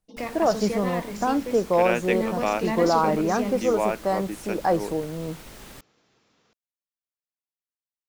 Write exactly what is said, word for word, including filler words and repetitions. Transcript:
Però ci sono tante cose particolari, anche solo se pensi ai sogni.